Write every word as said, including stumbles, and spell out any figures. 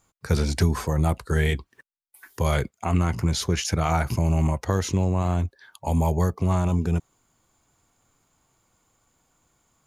because it's due for an upgrade. But I'm not going to switch to the iPhone on my personal line. On my work line, I'm going to